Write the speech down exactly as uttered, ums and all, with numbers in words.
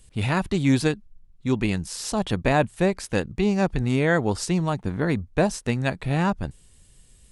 You have to use it. You'll be in such a bad fix that being up in the air will seem like the very best thing that could happen.